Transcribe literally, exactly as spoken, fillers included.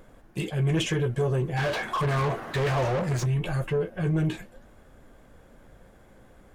The administrative building at Cornell Day Hall is named after Edmund